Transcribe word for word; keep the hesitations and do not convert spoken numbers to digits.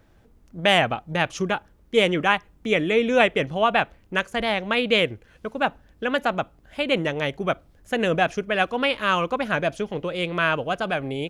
แบบอะแบบชุดอะเปลี่ยนอยู่ได้เปลี่ยนเรื่อยๆเปลี่ยนเพราะว่าแบบนักแสดงไม่เด่นแล้วก็แบบแล้วมันจะแบบให้เด่นยังไงกูแบบเสนอแบบชุดไปแล้วก็ไม่เอาแล้วก็ไปหาแบบชุดของตัวเองมาบอกว่าจะแบบนี้